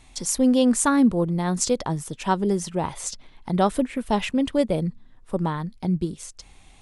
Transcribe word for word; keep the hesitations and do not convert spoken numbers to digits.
A swinging signboard announced it as the Traveller's Rest and offered refreshment within for man and beast.